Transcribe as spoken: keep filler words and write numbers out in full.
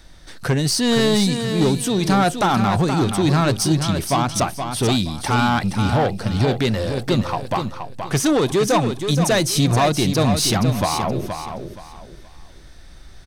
可能是有助于他的大脑，或者有助于他的肢体发展，所以他以后可能就会变得更好吧。可是我觉得这种赢在起跑点这种想法，